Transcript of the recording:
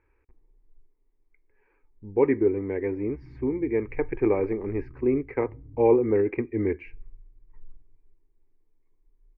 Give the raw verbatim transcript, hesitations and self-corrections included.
Bodybuilding magazines soon began capitalizing on his clean-cut, all-American image.